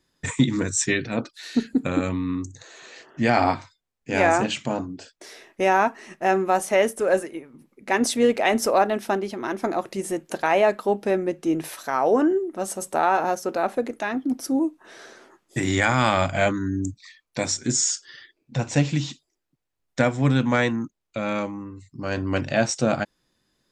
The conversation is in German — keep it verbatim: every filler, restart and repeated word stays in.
ihm erzählt hat. Ähm, ja, ja, sehr Ja. spannend. Ja, ähm, was hältst du? Also i- ganz schwierig einzuordnen fand ich am Anfang auch diese Dreiergruppe mit den Frauen. Was hast da, hast du da für Gedanken zu? Ja, ähm, das ist tatsächlich, da wurde mein, ähm, mein, mein erster